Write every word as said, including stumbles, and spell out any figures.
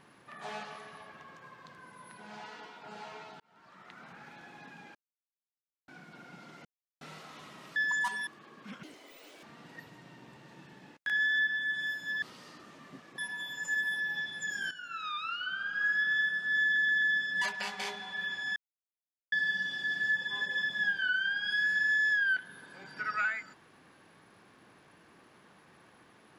Move to the right.